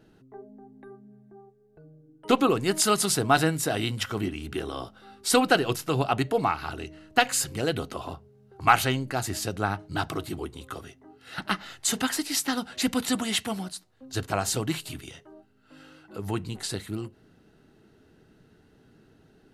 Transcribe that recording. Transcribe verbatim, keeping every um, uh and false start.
To bylo něco, co se Mařence a Jeníčkovi líbilo. Jsou tady od toho, aby pomáhali, tak směle do toho. Mařenka si sedla naproti vodníkovi. A co pak se ti stalo, že potřebuješ pomoct? Zeptala se ho dychtivě. Vodník se chvilku